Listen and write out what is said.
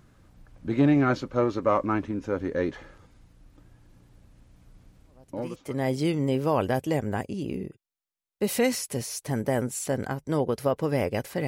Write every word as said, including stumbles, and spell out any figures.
Beginning, I suppose, about nineteen thirty-eight. Att britterna i juni valde att lämna E U befästes tendensen att något var på väg att förändras.